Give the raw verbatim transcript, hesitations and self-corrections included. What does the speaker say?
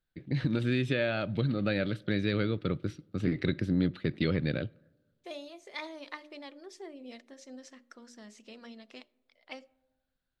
No sé si sea bueno dañar la experiencia de juego, pero pues, no sé, creo que es mi objetivo general. Sí, es- al, al final uno se divierte haciendo esas cosas, así que imagina que eh,